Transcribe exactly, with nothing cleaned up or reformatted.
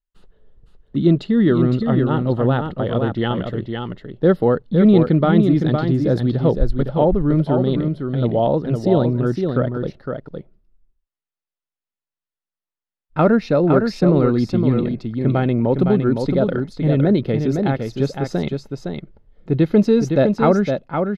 The interior the rooms interior are not rooms overlapped, are not by, overlapped other geometry. by other geometry. Therefore, Therefore Union combines Union these combines entities as we'd hope, as with hope, all the rooms all remaining, the rooms remaining, and the walls and, and ceiling merged correctly. correctly. Outer shell works Outer similarly, shell works similarly to, union, to Union, combining multiple combining groups multiple together, groups together, and in many cases, in many acts, cases just, acts the just the same. The difference is the difference that, outer, that outer